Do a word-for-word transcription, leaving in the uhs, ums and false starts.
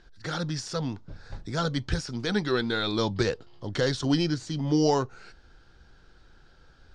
There's got to be some, you got to be piss and vinegar in there a little bit, okay? So we need to see more